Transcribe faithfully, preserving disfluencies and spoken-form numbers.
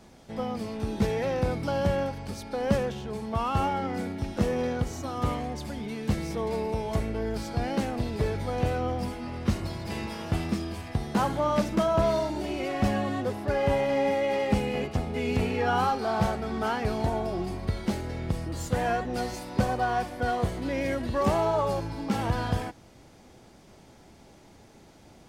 They've left a special mark. Their songs for you, so understand it well. I was lonely and afraid to be all on my own. The sadness that I felt near broke